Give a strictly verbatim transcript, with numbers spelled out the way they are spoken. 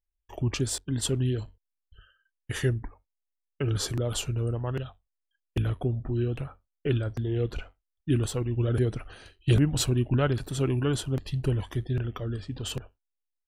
escuches el sonido. Ejemplo, en el celular suena de una manera, en la compu de otra, en la tele de otra y en los auriculares de otra. Y los mismos auriculares, estos auriculares son distintos a los que tienen el cablecito solo.